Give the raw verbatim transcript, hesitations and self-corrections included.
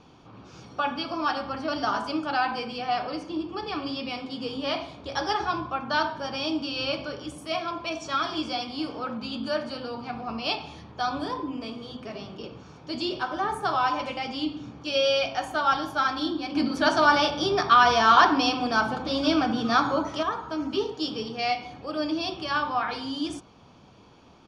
पर्दे को हमारे ऊपर जो है लाजिम करार दे दिया है। और इसकी हिकमत अमली ये बयान की गई है कि अगर हम पर्दा करेंगे तो इससे हम पहचान ली जाएंगी और दीगर जो लोग हैं वो हमें तंग नहीं करेंगे। तो जी अगला सवाल है बेटा जी कि सवाल सानी यानी कि दूसरा सवाल है, इन आयात में मुनाफिकीन मदीना को क्या तंबीह की गई है और उन्हें क्या वाइस